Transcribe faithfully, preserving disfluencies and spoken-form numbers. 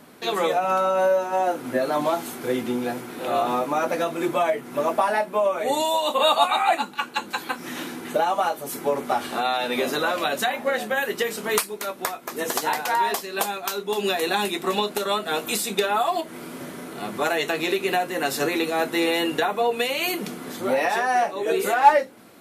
Si uh, di alam mo, trading lang. Uh, mga taga-Boulevard, mga palad boys. Salamat sa suporta. Ah, nagkasalamat. Sa Fresh Band, i-check sa Facebook na po. Yes, yeah. Ilang album nga, ilang i-promote karon ang Isigaw. Uh, para itagilikin natin ang sariling atin Davao Made. Yeah, that's right.